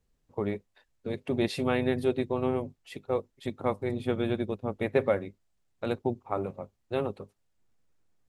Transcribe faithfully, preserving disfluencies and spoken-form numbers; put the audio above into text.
করি। তো একটু বেশি মাইনের যদি কোনো শিক্ষক শিক্ষক হিসেবে যদি কোথাও পেতে পারি, তাহলে খুব ভালো হয়, জানো তো।